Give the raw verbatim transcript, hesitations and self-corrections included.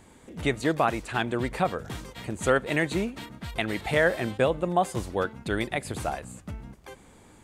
It gives your body time to recover, conserve energy, and repair and build the muscles work during exercise.